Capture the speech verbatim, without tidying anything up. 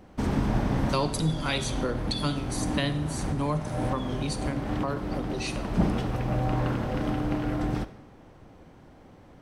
Dalton Iceberg Tongue extends north from the eastern part of the shelf.